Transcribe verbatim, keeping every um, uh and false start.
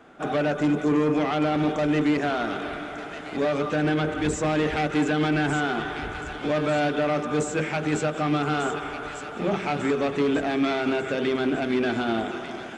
أقبلت القلوب على مقلبها واغتنمت بالصالحات زمنها وبادرت بالصحة سقمها وحفظت الأمانة لمن أمنها.